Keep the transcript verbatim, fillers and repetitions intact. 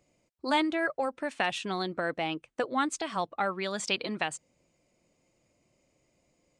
lender or professional in Burbank that wants to help our real estate investors.